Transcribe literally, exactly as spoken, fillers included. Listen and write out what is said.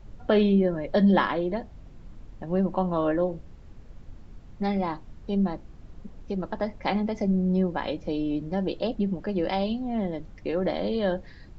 copy rồi in lại vậy đó, là nguyên một con người luôn. Nên là khi mà khi mà có tới khả năng tái sinh như vậy thì nó bị ép vô một cái dự án á, là kiểu để ờ,